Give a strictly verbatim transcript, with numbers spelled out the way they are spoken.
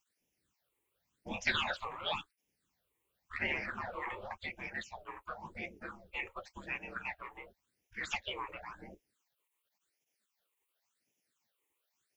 Interior solar. Che viene salvato momento e lo scusare una cosa. Questa che vale vale.